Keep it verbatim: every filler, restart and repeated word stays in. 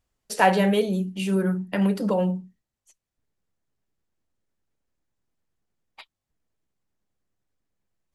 Gostar de Amélie, juro. É muito bom.